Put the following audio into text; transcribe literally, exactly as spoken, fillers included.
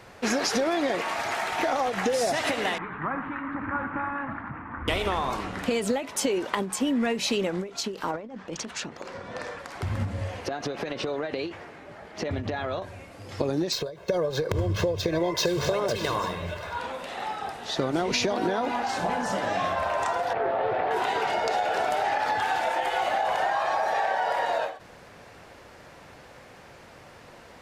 It's doing it. God dear. Second leg. Roisin to throw first. Game on. Here's leg two, and Team Roisin and Richie are in a bit of trouble. Down to a finish already. Tim and Daryl. Well, in this leg, Daryl's at one fourteen and one twenty-five. twenty-nine. So an out shot now.